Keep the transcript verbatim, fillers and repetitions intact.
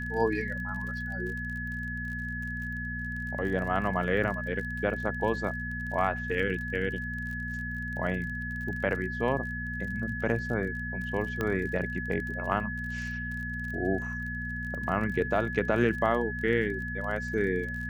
Todo bien, hermano, gracias a Dios. Oye, hermano, me alegra, me alegra escuchar esas cosas. Wow, chévere, chévere. Oye, supervisor en una empresa de consorcio de, de arquitectos, hermano. Uf, hermano, ¿y qué tal? ¿Qué tal el pago? ¿Qué? El tema ese de,